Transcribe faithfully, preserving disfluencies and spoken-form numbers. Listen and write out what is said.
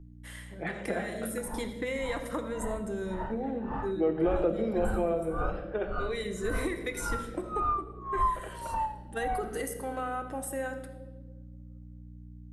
Donc, euh, il sait ce qu'il fait, il n'y a pas besoin de, Ouh, de, donc là, t'as douze enfants à la maison. Oui, j'ai- effectivement. Bah écoute, est-ce qu'on a pensé à tout?